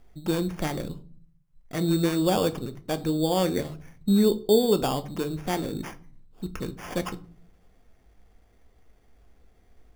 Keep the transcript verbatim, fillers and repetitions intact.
game selling, and you know relatives that the warrior knew all about game sellers. He played such a